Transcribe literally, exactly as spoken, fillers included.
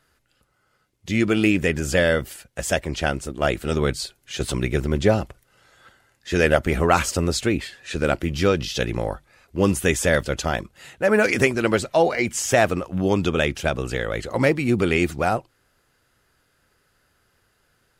Do you believe they deserve a second chance at life? In other words, should somebody give them a job? Should they not be harassed on the street? Should they not be judged anymore once they serve their time? Let me know what you think. The number is oh eight seven, one eight eight, zero zero zero eight. Or maybe you believe, well,